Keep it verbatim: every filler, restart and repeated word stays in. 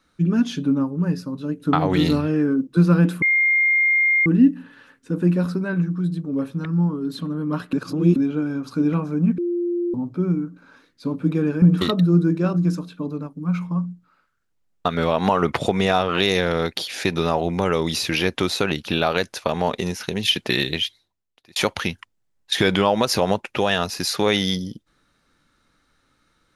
Plus de match et Donnarumma il sort Ah directement deux oui. arrêts, euh, deux arrêts de folie. Ça fait qu'Arsenal du coup se dit bon bah finalement euh, si on avait marqué, on serait déjà, on serait déjà revenu. Ils ont un peu, euh, ils ont un peu galéré. Une Et- frappe de Odegaard qui est sortie par Donnarumma, je crois. ah, mais vraiment, le premier arrêt euh, qu'il fait Donnarumma, là où il se jette au sol et qu'il l'arrête vraiment in extremis, j'étais j'étais surpris. Parce que Donnarumma, c'est vraiment tout ou rien. C'est soit il,